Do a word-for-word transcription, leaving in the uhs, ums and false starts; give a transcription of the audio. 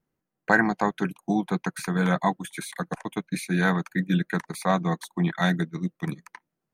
Parimat autorit kuulutatakse välja augustis, aga fotod ise jäävad kõigile kättesaadavaks kuni aegade lõpuni.